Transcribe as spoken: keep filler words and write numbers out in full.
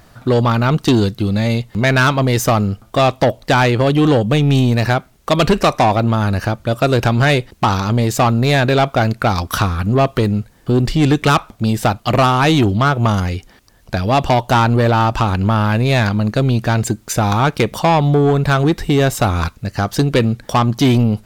โลมาน้ำจืดอยู่ในแม่น้ำอเมซอนก็ตกใจเพราะยุโรปไม่มีนะครับก็บันทึกต่อๆกันมานะครับแล้วก็เลยทำให้ป่าอเมซอนเนี่ยได้รับการกล่าวขานว่าเป็นพื้นที่ลึกลับมีสัตว์ร้ายอยู่มากมายแต่ว่าพอการเวลาผ่านมาเนี่ยมันก็มีการศึกษาเก็บข้อมูลทางวิทยาศาสตร์นะครับซึ่งเป็นความจริง